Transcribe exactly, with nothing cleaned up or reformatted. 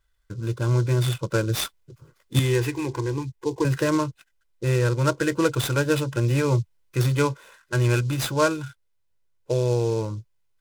Le quedan muy bien esos papeles. Y así como cambiando un poco el tema, eh, ¿alguna película que usted le haya sorprendido, qué sé yo, a nivel visual o,